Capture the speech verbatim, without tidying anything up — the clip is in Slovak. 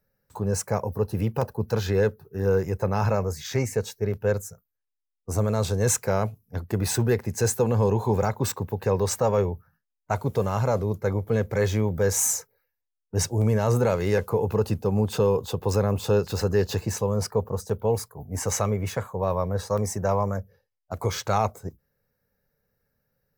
Dneska oproti výpadku tržieb je, je tá náhrada asi šesťdesiatštyri percent. To znamená, že dneska, ako keby subjekty cestovného ruchu v Rakúsku, pokiaľ dostávajú takúto náhradu, tak úplne prežijú bez, bez újmy na zdraví, ako oproti tomu, čo, čo pozerám, čo, čo sa deje Čechy, Slovensko, proste Poľsku. My sa sami vyšachovávame, sami si dávame ako štát